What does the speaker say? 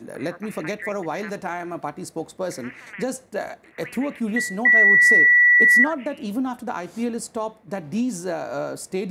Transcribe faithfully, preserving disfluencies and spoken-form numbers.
let me forget for a while that I am a party spokesperson. Just uh, through a curious note, I would say, it's not that even after the I P L is stopped, that these uh, uh, stadiums